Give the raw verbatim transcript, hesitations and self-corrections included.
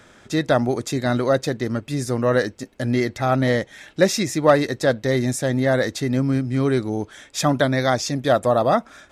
ကြေးတန်ဖို့အခြေခံလိုအပ်ချက်တွေမပြည့်စုံတော့တဲ့အနေအထားနဲ့လက်ရှိစီးပွားရေးအကျပ်တဲရင်ဆိုင်နေရတဲ့အခြေအနေမျိုးတွေကိုရှောင်းတန်တွေကရှင်းပြသွားတာပါ